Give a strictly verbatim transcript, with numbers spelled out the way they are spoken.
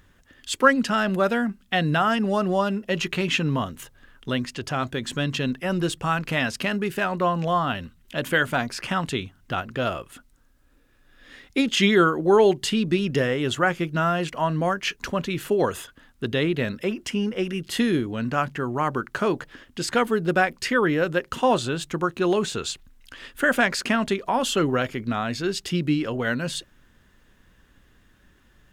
Springtime weather and nine one one Education Month. Links to topics mentioned in this podcast can be found online at fairfax county dot gov. Each year, World T B Day is recognized on March twenty-fourth, the date in eighteen eighty-two when Doctor Robert Koch discovered the bacteria that causes tuberculosis. Fairfax County also recognizes T B awareness